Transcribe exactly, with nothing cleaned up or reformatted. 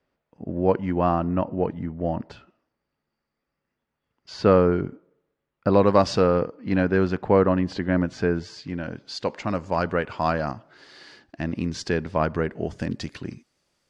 what you are, not what you want. So a lot of us are, you know, there was a quote on Instagram that says, you know, stop trying to vibrate higher and instead vibrate authentically.